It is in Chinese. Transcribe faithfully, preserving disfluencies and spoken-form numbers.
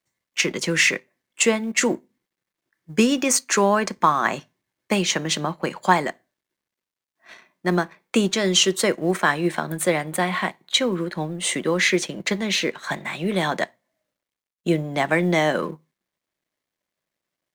指的就是捐助。Be destroyed by 被什么什么毁坏了。那么地震是最无法预防的自然灾害，就如同许多事情真的是很难预料的。You never know.